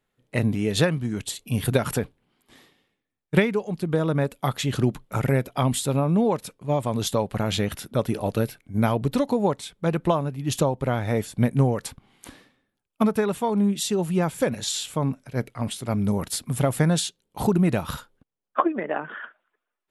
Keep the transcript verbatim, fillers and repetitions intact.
en weer zijn buurt in gedachten. Reden om te bellen met actiegroep Red Amsterdam-Noord, waarvan de Stopera zegt dat hij altijd nauw betrokken wordt bij de plannen die de Stopera heeft met Noord. Aan de telefoon nu Sylvia Vennis van Red Amsterdam-Noord. Mevrouw Vennis, goedemiddag. Goedemiddag.